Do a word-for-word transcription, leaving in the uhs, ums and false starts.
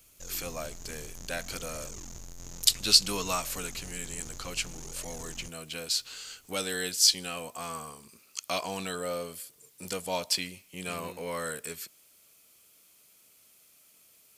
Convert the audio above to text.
I feel like that that could uh just do a lot for the community and the culture moving forward. You know, just whether it's you know um, a owner of the Vaulty, you know, mm-hmm. or if